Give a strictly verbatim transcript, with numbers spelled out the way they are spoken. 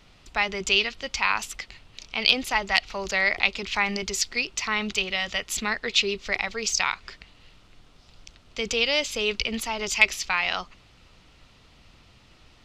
by the date of the task, and inside that folder I could find the discrete time data that Smart retrieved for every stock. The data is saved inside a text file,